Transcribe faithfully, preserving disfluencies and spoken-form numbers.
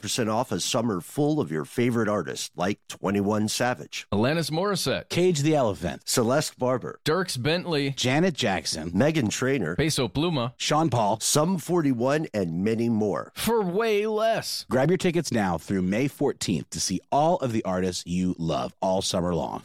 percent off a summer full of your favorite artists like twenty-one Savage, Alanis Morissette, Cage the Elephant, Celeste Barber, Dierks Bentley, Janet Jackson, Meghan Trainor, Peso Pluma, Sean Paul, Sum forty-one, and many more. For way less. Grab your tickets now through May fourteenth to see all of the artists you love all summer long.